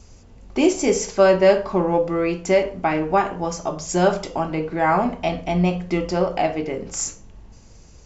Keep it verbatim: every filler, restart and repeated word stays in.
This is further corroborated by what was observed on the ground and anecdotal evidence